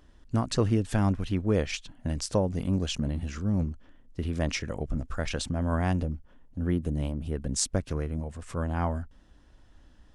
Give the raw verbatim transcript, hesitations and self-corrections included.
Not till he had found what he wished and installed the Englishman in his room did he venture to open the precious memorandum and read the name he had been speculating over for an hour.